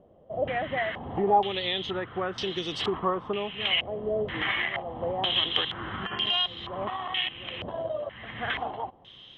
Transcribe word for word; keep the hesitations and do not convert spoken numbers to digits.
Okay, okay. Do you not want to answer that question because it's too personal? No, I know you. You want to laugh.